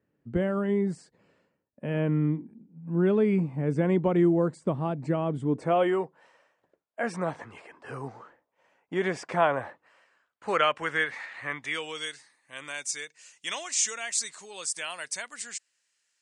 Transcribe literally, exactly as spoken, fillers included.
berries. And really, as anybody who works the hot jobs will tell you, there's nothing you can do. You just kind of put up with it and deal with it, and that's it. You know what should actually cool us down? Our temperatures